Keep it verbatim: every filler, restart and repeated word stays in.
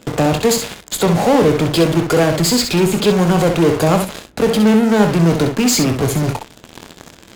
Τετάρτες, στον χώρο του κέντρου κράτησης κλήθηκε η μονάδα του ΕΚΑΒ προκειμένου να αντιμετωπίσει υποθυμικό